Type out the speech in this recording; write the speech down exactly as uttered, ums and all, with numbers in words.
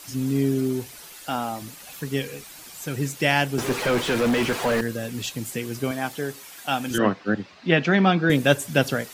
new, um, I forget. So his dad was the coach of a major player that Michigan State was going after. Um, and Draymond like, Green. Yeah, Draymond Green. That's that's right.